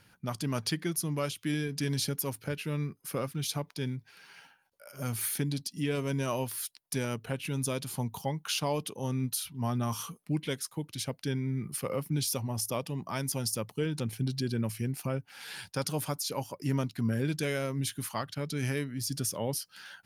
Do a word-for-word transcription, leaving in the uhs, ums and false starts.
nach dem Artikel zum Beispiel, den ich jetzt auf Patreon veröffentlicht habe, den äh, findet ihr, wenn ihr auf der Patreon-Seite von Gronkh schaut und mal nach Bootlegs guckt. Ich habe den veröffentlicht, sag mal das Datum, einundzwanzigster April, dann findet ihr den auf jeden Fall. Darauf hat sich auch jemand gemeldet, der mich gefragt hatte, hey, wie sieht das aus?